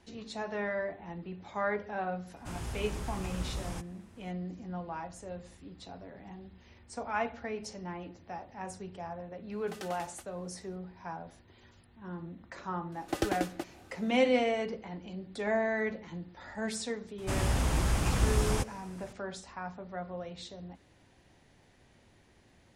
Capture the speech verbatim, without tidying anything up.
each other and be part of uh, faith formation in, in the lives of each other. And so I pray tonight that as we gather, that you would bless those who have um, come, that who have committed and endured and persevered through um, the first half of Revelation.